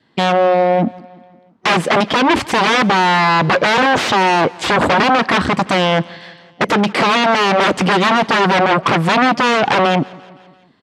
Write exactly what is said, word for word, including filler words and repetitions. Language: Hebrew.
אז אני כן מפצירה באלו שיכולים לקחת את, את המקרים המאתגרים יותר והמורכבים יותר, אני